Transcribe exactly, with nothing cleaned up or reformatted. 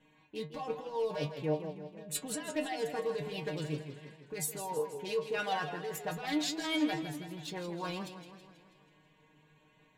Il porco vecchio. Scusate, ma è stato definito così. Questo che io chiamo alla tedesca Weinstein, ma che si dice Weinstein.